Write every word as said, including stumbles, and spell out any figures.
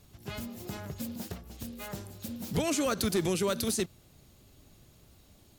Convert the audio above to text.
Bonjour à toutes et bonjour à tous et